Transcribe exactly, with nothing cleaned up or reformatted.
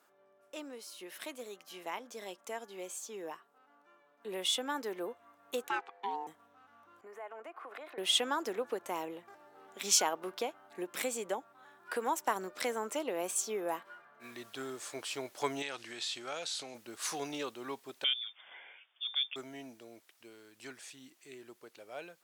et Monsieur Frédéric Duval, directeur du S I E A. Le chemin de l'eau, étape un. Nous allons découvrir le chemin de l'eau potable. Richard Bouquet, le président, commence par nous présenter le S I E A. Les deux fonctions premières du S I E A sont de fournir de l'eau potable commune donc de Diolfi et Le Poët-Laval,